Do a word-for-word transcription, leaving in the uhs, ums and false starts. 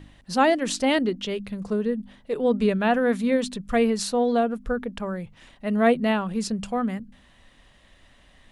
As I understand it, Jake concluded, it will be a matter of years to pray his soul out of purgatory, and right now he's in torment.